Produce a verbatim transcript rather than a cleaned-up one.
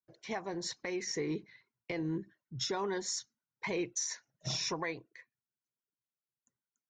Kevin Spacey in Jonas Pate's Shrink.